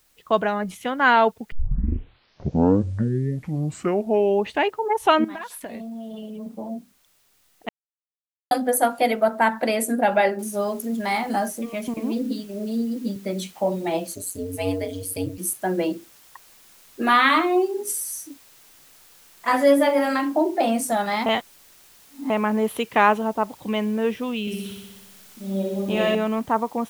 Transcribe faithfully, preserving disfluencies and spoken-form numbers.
de cobrar um adicional, porque produto no seu rosto. Aí começou a não dar certo. Quando o pessoal querer botar preço no trabalho dos outros, né? Nossa, eu acho que me irrita, me irrita de comércio, assim, vendas de serviço também. Mas às vezes a grana compensa, né? É, é mas nesse caso eu já tava comendo meu juízo. Hum. E aí eu não tava conseguindo